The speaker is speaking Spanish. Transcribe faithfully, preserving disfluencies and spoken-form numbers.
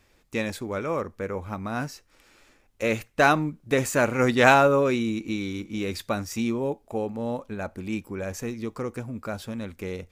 tiene su valor, pero jamás es tan desarrollado y, y, y expansivo como la película. Ese yo creo que es un caso en el que